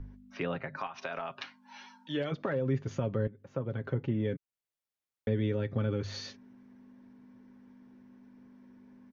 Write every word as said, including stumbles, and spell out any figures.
feel like I coughed that up. Yeah, it was probably at least a sub, or, a sub and a cookie, and maybe like one of those